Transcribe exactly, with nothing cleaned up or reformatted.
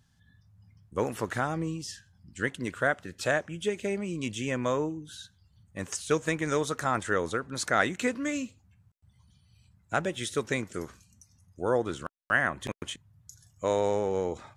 voting for commies, drinking your crap to the tap. You J K me and your G M Os, and still thinking those are contrails up in the sky. You kidding me? I bet you still think the world is round, don't you? Oh,